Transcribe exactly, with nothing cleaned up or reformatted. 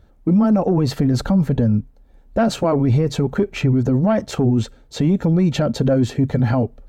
We might not always feel as confident. That's why we're here to equip you with the right tools so you can reach out to those who can help.